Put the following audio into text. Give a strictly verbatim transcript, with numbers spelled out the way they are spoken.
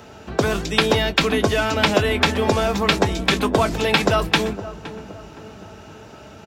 ਫਿਰਦੀਆਂ ਕੁੜੇ ਜਾਨ ਹਰੇਕ ਜੋ ਮੈਂ ਫੜਦੀ ਕਿਤੋਂ ਪੱਟ ਲੈਂਗੀ ਦੱਸ ਤੂੰ